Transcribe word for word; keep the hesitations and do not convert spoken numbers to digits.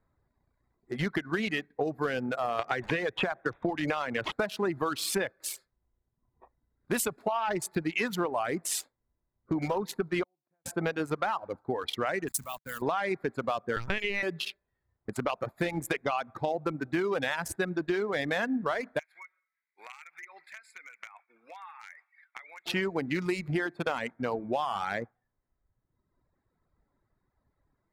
You could read it over in uh, Isaiah chapter forty-nine, especially verse six. This applies to the Israelites, who most of the Old Testament is about, of course, right? It's about their life, it's about their lineage, it's about the things that God called them to do and asked them to do, amen, right? That's what a lot of the Old Testament is about. Why? I want you, when you leave here tonight, know why